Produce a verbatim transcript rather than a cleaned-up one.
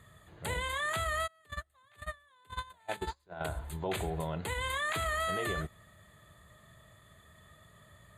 I had this uh, vocal going, and maybe I'm